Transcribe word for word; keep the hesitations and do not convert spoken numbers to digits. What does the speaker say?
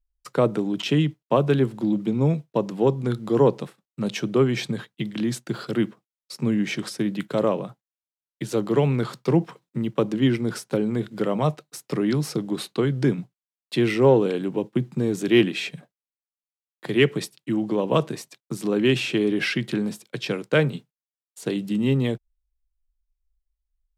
Каскады лучей падали в глубину подводных гротов на чудовищных иглистых рыб, снующих среди коралла. Из огромных труб неподвижных стальных громад струился густой дым. Тяжелое, любопытное зрелище. Крепость и угловатость, зловещая решительность очертаний, соединение